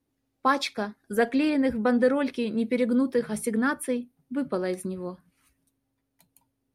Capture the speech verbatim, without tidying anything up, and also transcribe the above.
Пачка заклеенных в бандерольки неперегнутых ассигнаций выпала из него.